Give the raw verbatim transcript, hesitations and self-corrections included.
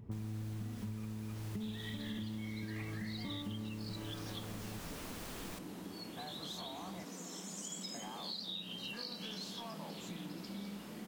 As the song and out, this is struggle.